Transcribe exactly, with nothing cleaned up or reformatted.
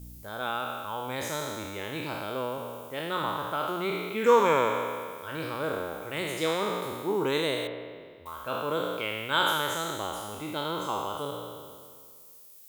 दारा हांव मॅसांत बिरयानी खातालों तेन्ना म्हाका तातूंत एक किडो मेळ्ळो आनी हांवें रोखडेंच जेवण थुंकून उडयलें. म्हाका परत केन्नाच मॅसांत बासमती तांदूळ खावपाचो ना.